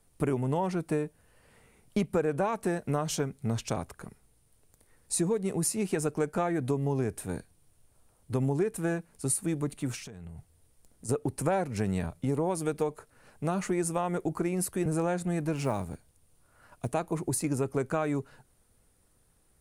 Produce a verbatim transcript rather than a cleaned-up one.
приумножити і передати нашим нащадкам. Сьогодні усіх я закликаю до молитви, до молитви за свою батьківщину, за утвердження і розвиток нашої з вами української незалежної держави. А також усіх закликаю